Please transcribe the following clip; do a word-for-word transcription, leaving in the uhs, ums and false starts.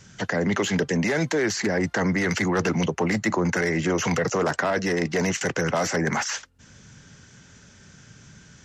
académicos independientes y hay también figuras del mundo político, entre ellos Humberto de la Calle, Jennifer Pedraza y demás.